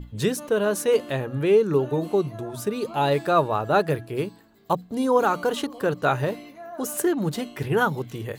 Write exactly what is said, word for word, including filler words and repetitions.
जिस तरह से एमवे लोगों को दूसरी आय का वादा करके अपनी ओर आकर्षित करता है, उससे मुझे घृणा होती है।